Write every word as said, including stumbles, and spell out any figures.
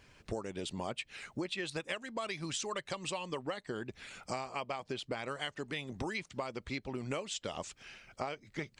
reported as much, which is that everybody who sort of comes on the record uh, about this matter after being briefed by the people who know stuff uh,